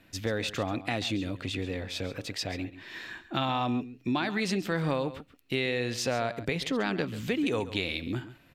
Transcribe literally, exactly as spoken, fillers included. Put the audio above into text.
is very strong, as you know, because you're there, so that's exciting. Um, my reason for hope is uh, based around a video game